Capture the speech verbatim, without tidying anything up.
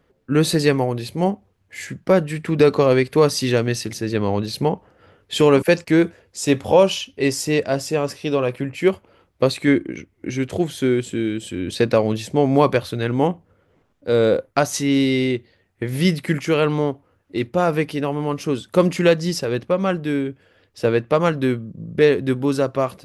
Le seizième arrondissement, je suis pas du tout d'accord avec toi, si jamais c'est le seizième arrondissement, sur le fait que c'est proche et c'est assez inscrit dans la culture, parce que je je trouve ce, ce- ce- cet arrondissement, moi personnellement, euh, assez vide culturellement et pas avec énormément de choses. Comme tu l'as dit, ça va être pas mal de, ça va être pas mal de, be- de beaux apparts